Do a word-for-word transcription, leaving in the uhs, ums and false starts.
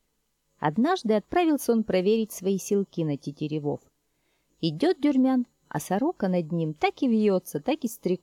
Однажды отправился он проверить свои силки на тетеревов. Идет Дюрмян, а сорока над ним так и вьется, так и стрекочет.